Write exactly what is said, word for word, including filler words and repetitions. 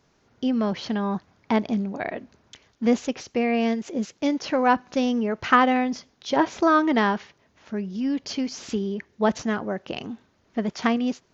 emotional, and inward. This experience is interrupting your patterns just long enough for you to see what's not working. For the Chinese